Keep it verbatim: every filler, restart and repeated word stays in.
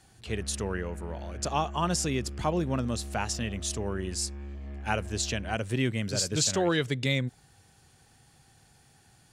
story overall. It's uh, honestly, it's probably one of the most fascinating stories out of this gen, out of video games. This, out of this the story generation. of the game.